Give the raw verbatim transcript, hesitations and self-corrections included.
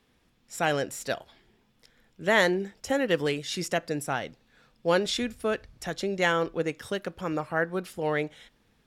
Silence still. Then, tentatively, she stepped inside, one shoed foot touching down with a click upon the hardwood flooring